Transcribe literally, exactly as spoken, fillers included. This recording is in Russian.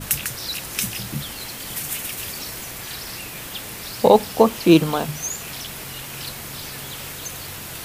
окко фильмы